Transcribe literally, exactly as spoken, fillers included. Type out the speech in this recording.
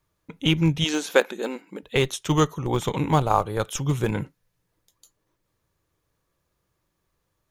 eben dieses Wettrennen mit Aids, Tuberkulose und Malaria zu gewinnen.